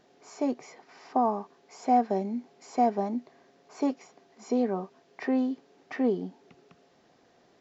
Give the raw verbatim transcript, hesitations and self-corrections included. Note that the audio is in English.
six four seven seven six zero three three